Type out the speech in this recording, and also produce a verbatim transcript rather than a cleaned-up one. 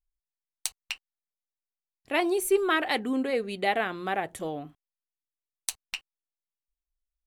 Ranyisi mar adundo e wi daram maratong'.